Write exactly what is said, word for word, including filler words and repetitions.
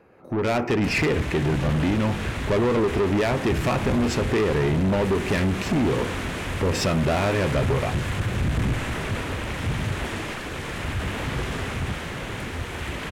Curate ricerche del bambino, qualora lo troviate fatemelo sapere in modo che anch'io possa andare ad adorare.